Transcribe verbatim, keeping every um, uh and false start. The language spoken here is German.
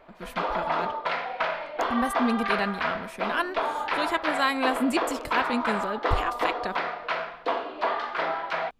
Okay, schon parat. Am besten winkelt ihr dann die Arme schön an. So, ich habe mir sagen lassen, siebzig Grad Winkel soll perfekter